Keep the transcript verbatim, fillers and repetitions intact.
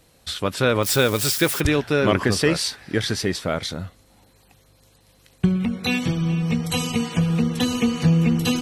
Wat se wat se wat se skrifgedeelte? Markus ses, eerste ses verse.